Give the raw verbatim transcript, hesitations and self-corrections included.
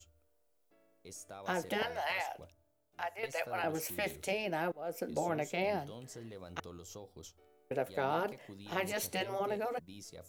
I've done that. I did that when I was fifteen. I wasn't born again. Of God, I just didn't want to go to